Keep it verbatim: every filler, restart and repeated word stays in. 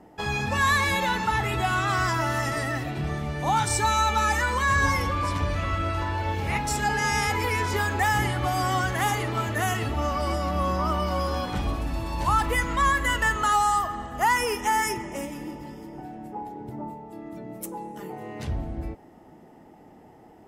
Great and mighty God, awesome are your ways, excellent is your name, oh, name, oh, name, oh. Oh, the man of them, oh, hey, hey, hey.